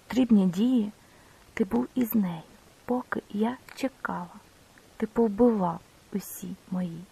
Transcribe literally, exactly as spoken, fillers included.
потрібні дії, ти був із нею, поки я чекала. Ти повбивав усі мої